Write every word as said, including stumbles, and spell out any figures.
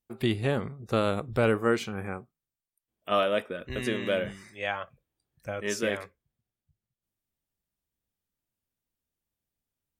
be him, the better version of him. Oh, I like that. That's mm, even better. Yeah. That's He's yeah. like